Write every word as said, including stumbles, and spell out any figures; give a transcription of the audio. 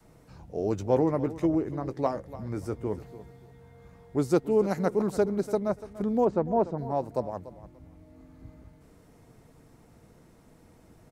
واجبرونا بالقوه ان نطلع من الزيتون. والزيتون احنا كل سنه بنستنى في الموسم، موسم هذا طبعا